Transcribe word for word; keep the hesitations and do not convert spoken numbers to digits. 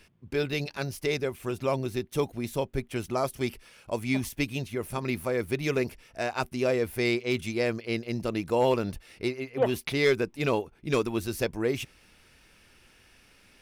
building and stay there for as long as it took. We saw pictures last week of you speaking to your family via video link uh, at the I F A A G M in, in Donegal, and it, it, it yes. was clear that, you know, you know, there was a separation.